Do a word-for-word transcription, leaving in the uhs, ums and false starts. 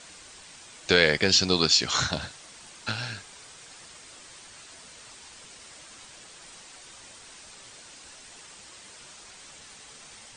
对，更深度的喜欢。